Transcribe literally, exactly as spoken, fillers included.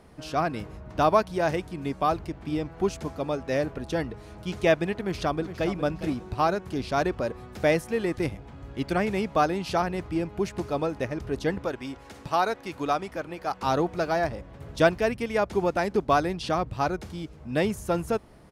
शाह ने दावा किया है कि नेपाल के पीएम पुष्प कमल दहल प्रचंड की कैबिनेट में शामिल कई मंत्री भारत के इशारे पर फैसले लेते हैं। इतना ही नहीं, बालेन शाह ने पीएम पुष्प कमल दहल प्रचंड पर भी भारत की गुलामी करने का आरोप लगाया है। जानकारी के लिए आपको बताएं तो बालेन शाह भारत की नई संसद